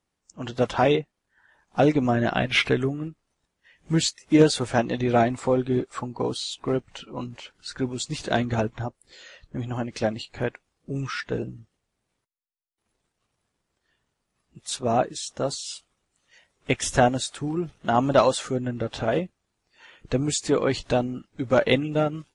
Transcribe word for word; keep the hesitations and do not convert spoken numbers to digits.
Unter Datei Allgemeine Einstellungen müsst ihr, sofern ihr die Reihenfolge von Ghostscript und Scribus nicht eingehalten habt, nämlich noch eine Kleinigkeit umstellen. Und zwar ist das externes Tool, Name der ausführenden Datei. Da müsst ihr euch dann über Ändern